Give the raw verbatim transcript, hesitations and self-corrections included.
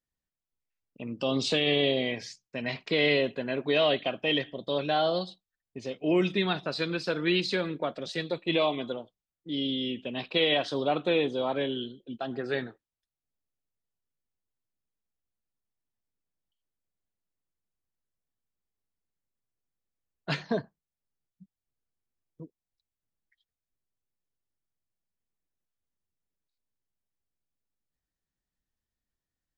Entonces, tenés que tener cuidado, hay carteles por todos lados. Dice, última estación de servicio en cuatrocientos kilómetros. Y tenés que asegurarte de llevar el, el tanque lleno.